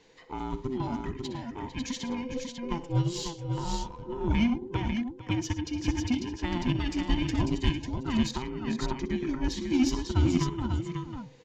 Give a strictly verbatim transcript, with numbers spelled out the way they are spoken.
Um, interesting, interesting. That was in seventeen sixty, and in nineteen ninety-two, the first time it was granted a U S visa.